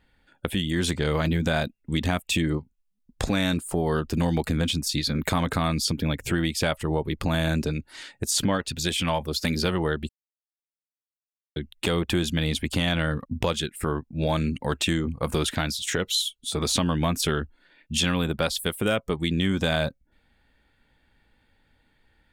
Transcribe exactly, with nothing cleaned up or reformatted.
a few years ago, I knew that we'd have to plan for the normal convention season. Comic-Con's something like three weeks after what we planned, and it's smart to position all those things everywhere. Go to as many as we can, or budget for one or two of those kinds of trips. So the summer months are generally the best fit for that, but we knew that